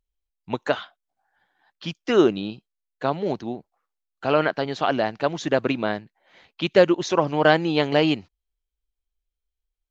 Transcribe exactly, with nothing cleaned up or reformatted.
Mekah. Kita ni, kamu tu, kalau nak tanya soalan, kamu sudah beriman, kita ada usrah nurani yang lain.